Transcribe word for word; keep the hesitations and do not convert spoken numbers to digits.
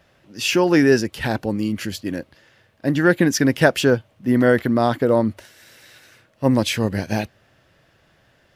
surely there's a cap on the interest in it. And do you reckon it's going to capture the American market? I'm, I'm not sure about that.